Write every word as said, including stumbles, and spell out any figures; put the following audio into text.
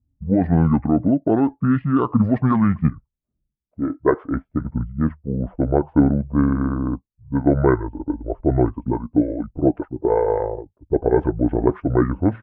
βός με τον ίδιο τρόπο, παρότι έχει ακριβώς μια λογική. Και εντάξει, έχει και λειτουργίες που στο μάτι θεωρούνται δεδομένες, δηλαδή, αυτονόητες. Δηλαδή, το, η πρόταση με τα, τα παράθυρα μπορεί να αλλάξει το μέγεθος,